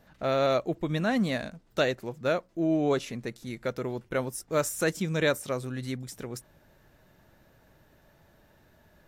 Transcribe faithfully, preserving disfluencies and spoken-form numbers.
э, упоминания тайтлов, да, очень такие, которые вот прям вот ассоциативный ряд сразу людей быстро выставляют.